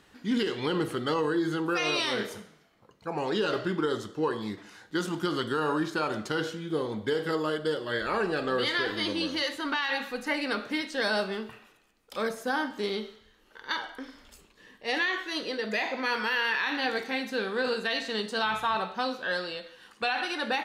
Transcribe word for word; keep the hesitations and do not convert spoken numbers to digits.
You hit women for no reason, bro. Like, come on, yeah, the people that are supporting you. Just because a girl reached out and touched you, you gonna deck her like that? Like, I ain't got no respect. Then I think he hit somebody for taking a picture of him or something. I, and I think in the back of my mind, I never came to the realization until I saw the post earlier. But I think in the back